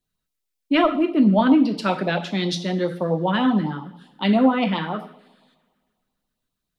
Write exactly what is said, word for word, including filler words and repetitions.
Yeah, we've been wanting to talk about transgender for a while now. I know I have.